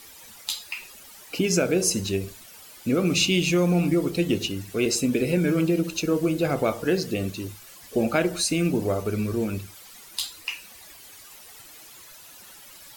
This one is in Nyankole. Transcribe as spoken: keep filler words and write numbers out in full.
Kizza Besigye niwe mushaija omwe omu by'obutegyeki oyetsimbireho emirundi erikukira obwingi aha bwa purezidenti kwonka arikusimburwa buri murundi.